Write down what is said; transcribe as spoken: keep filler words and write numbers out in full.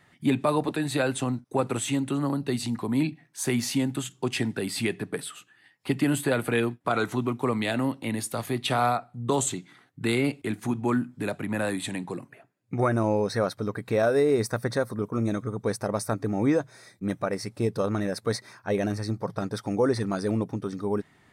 y el pago potencial son cuatrocientos noventa y cinco mil seiscientos ochenta y siete pesos. ¿Qué tiene usted, Alfredo, para el fútbol colombiano en esta fecha doce del fútbol de la primera división en Colombia? Bueno, Sebas, pues lo que queda de esta fecha de fútbol colombiano creo que puede estar bastante movida. Me parece que de todas maneras pues hay ganancias importantes con goles, el más de uno punto cinco goles.